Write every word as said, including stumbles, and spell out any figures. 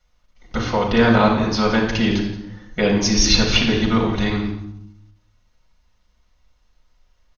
Bevor der Laden insolvent geht, werden Sie sicher viele Hebel umlegen.